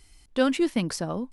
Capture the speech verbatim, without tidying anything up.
Don't you think so?